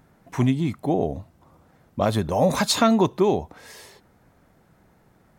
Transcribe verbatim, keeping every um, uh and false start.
분위기 있고, 맞아요. 너무 화창한 것도